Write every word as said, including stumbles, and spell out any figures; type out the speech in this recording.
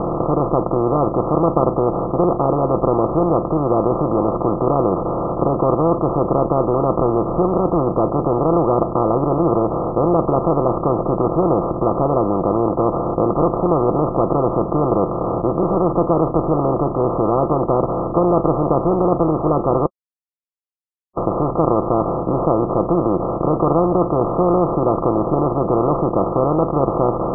Eres actividad que forma parte del área de promoción de actividades y bienes culturales. Recordé que se trata de una proyección gratuita que tendrá lugar al aire libre en la Plaza de las Constituciones, Plaza del Ayuntamiento, el próximo viernes cuatro de septiembre. Y quise destacar especialmente que se va a contar con la presentación de la película a cargo Jesús Carroza y Said Chatibi, recordando que solo si las condiciones meteorológicas fueran adversas